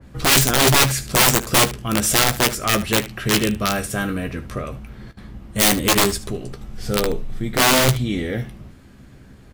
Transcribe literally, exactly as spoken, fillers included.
Play Sound Effects plays the clip on a sound effects object created by Sound Manager Pro, and it is pooled. So if we go here,